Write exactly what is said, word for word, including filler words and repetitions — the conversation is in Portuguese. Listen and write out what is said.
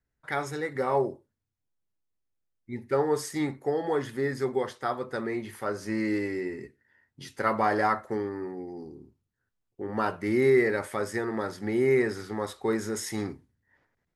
casa legal. Então, assim, como às vezes eu gostava também de fazer, de trabalhar com, com madeira, fazendo umas mesas, umas coisas assim.